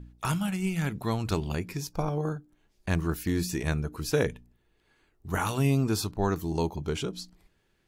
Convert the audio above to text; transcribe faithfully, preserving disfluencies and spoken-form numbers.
Amari had grown to like his power and refused to end the crusade. Rallying the support of the local bishops,